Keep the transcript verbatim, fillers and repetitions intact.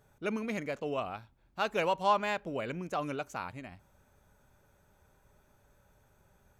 แล้วมึงไม่เห็นแก่ตัวเหรอถ้าเกิดว่าพ่อแม่ป่วยแล้วมึงจะเอาเงินรักษาที่ไหน